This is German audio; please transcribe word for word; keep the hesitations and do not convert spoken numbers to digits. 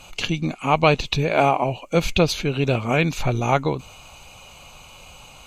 Kriegen arbeitete er auch öfters für Reedereien, Verlage